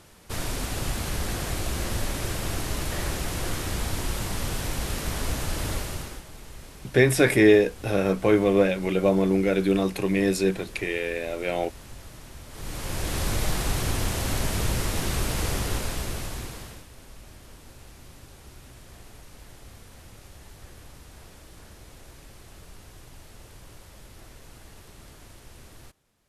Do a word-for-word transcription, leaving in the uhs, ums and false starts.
Pensa che eh, poi vabbè, volevamo allungare di un altro mese perché avevamo...